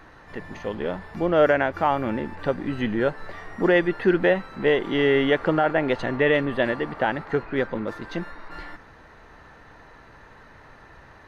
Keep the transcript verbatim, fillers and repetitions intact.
etmiş oluyor. Bunu öğrenen Kanuni tabi üzülüyor. Buraya bir türbe ve yakınlardan geçen derenin üzerine de bir tane köprü yapılması için